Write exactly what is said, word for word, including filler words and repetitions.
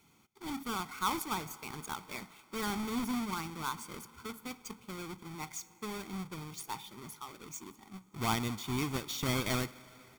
And for our Housewives fans out there, there are amazing wine glasses, perfect to pair with your next pour and binge session this holiday season. Wine and Cheese at Shea Eric